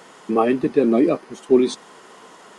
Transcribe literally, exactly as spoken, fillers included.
Gemeinde der Neuapostolischen